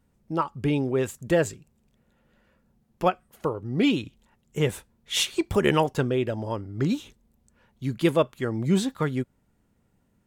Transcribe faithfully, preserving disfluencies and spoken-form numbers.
not being with Desi. But for me, if she put an ultimatum on me, you give up your music or you